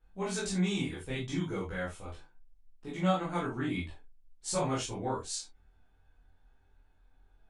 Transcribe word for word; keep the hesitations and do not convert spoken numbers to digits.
What is it to me if they do go barefoot? They do not know how to read. So much the worse.